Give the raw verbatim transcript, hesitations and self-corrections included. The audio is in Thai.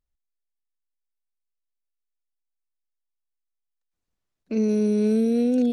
อื